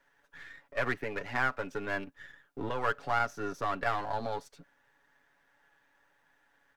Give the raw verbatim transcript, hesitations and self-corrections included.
everything that happens, and then lower classes on down almost